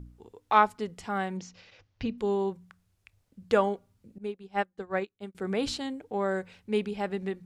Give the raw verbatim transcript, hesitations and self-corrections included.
oftentimes people don't maybe have the right information or maybe haven't been